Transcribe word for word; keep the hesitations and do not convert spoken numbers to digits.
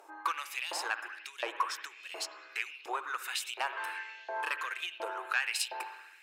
Conocerás la cultura y costumbres de un pueblo fascinante, recorriendo lugares increíbles.